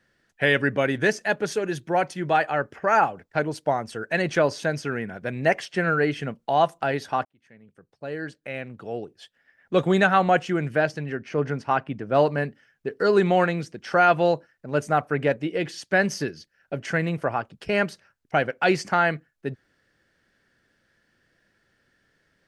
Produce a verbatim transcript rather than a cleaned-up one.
Hey, everybody. This episode is brought to you by our proud title sponsor, N H L Sense Arena, the next generation of off-ice hockey training for players and goalies. Look, we know how much you invest in your children's hockey development, the early mornings, the travel, and let's not forget the expenses of training for hockey camps, private ice time, the